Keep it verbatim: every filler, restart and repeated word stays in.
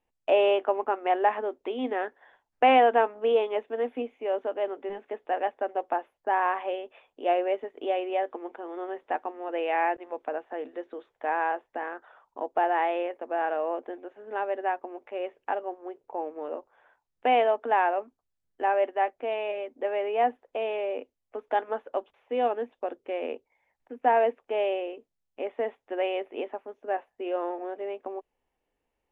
eh, como cambiar la rutina, pero también es beneficioso que no tienes que estar gastando pasaje y hay veces y hay días como que uno no está como de ánimo para salir de sus casas o para esto, para lo otro, entonces la verdad como que es algo muy cómodo, pero claro, la verdad que deberías eh, buscar más opciones porque tú sabes que ese estrés y esa frustración uno tiene como